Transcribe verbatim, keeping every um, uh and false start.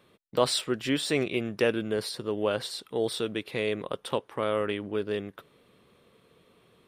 Thus reducing indebtedness to the West also became a top priority within Congress.